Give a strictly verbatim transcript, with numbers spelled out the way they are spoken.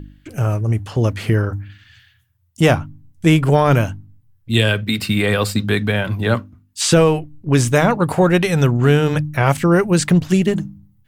Uh, let me pull up here. Yeah, the Iguana. Yeah, B T A L C Big Band. Yep. So was that recorded in the room after it was completed?